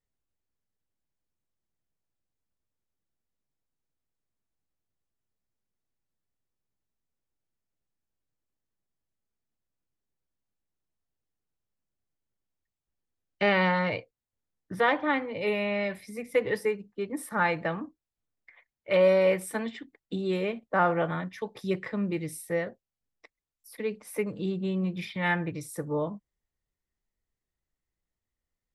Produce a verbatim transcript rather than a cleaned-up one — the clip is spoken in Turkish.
Ee, zaten e, fiziksel özelliklerini saydım. Ee, sana çok iyi davranan, çok yakın birisi. Sürekli senin iyiliğini düşünen birisi bu.